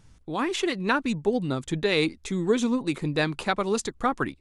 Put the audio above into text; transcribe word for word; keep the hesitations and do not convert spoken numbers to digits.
Why should it not be bold enough today to resolutely condemn capitalistic property?